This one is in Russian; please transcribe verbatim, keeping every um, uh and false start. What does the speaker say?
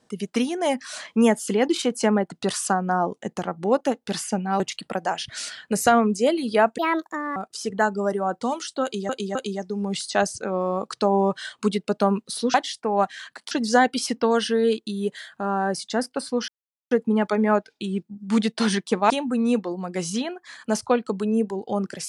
витрины. Нет, следующая тема — это персонал, это работа, персонал, точки продаж. На самом деле я прям э, всегда говорю о том, что, и я, и я, и я думаю сейчас, э, кто будет потом слушать, что как в записи тоже, и э, сейчас кто слушает, меня поймет и будет тоже кивать. Кем бы ни был магазин, насколько бы ни был он красивый,